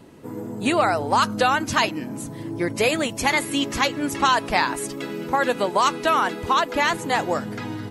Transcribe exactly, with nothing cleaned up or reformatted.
You are Locked On Titans, your daily Tennessee Titans podcast, part of the Locked On Podcast Network,